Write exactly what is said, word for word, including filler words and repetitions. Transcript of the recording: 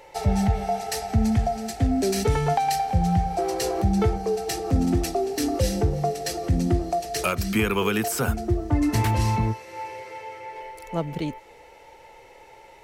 От первого лица. Labrīt.